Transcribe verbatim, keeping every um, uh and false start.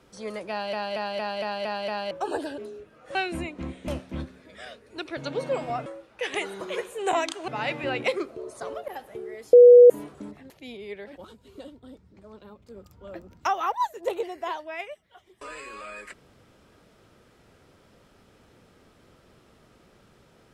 Unit guy, guy, guy, guy, guy, guy. Oh my god. I was thinking, the principal's gonna walk. Guys, it's not going by. Be like, someone has anger issues. Theater. I'm like going out to explode. Oh, I wasn't taking it that way.